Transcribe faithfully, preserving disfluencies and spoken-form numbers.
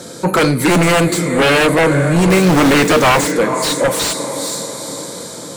convenient wherever meaning-related aspects of